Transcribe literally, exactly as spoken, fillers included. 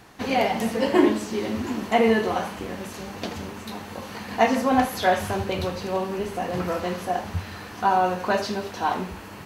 Yeah, as a current student. I did it last year as well. I just want to stress something what you already said and Robin said, uh, the question of time.